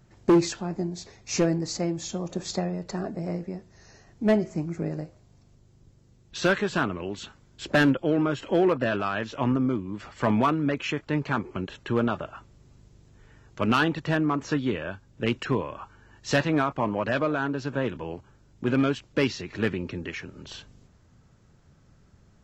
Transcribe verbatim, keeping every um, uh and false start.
Beast wagons showing the same sort of stereotype behaviour. Many things, really. Circus animals spend almost all of their lives on the move from one makeshift encampment to another. For nine to ten months a year, they tour, setting up on whatever land is available with the most basic living conditions.